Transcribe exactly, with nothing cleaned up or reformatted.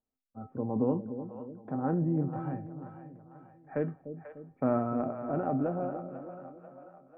في رمضان كان عندي امتحان. حلو. فانا قبلها